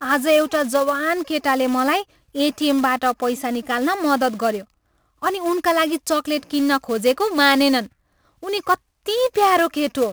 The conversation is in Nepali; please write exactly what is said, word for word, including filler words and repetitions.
आज एउटा जवान केटाले मलाई एटिएमबाट पैसा निकाल्न मद्दत गऱ्यो अनि उनका लागि चकलेट किन्न खोजेको मानेनन्। उनी कति प्यारो केटो।